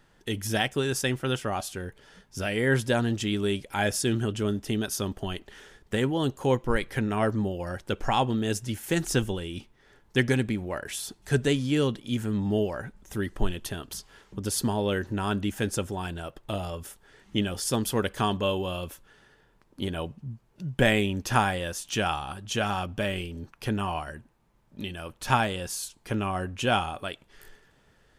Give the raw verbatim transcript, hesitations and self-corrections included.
exactly the same for this roster. Zair's down in G League. I assume he'll join the team at some point. They will incorporate Kennard more. The problem is defensively, they're going to be worse. Could they yield even more three-point attempts with a smaller non-defensive lineup of, you know, some sort of combo of, you know, Bane, Tyus, Ja, Ja, Bane, Kennard, you know, Tyus, Kennard, Ja. Like,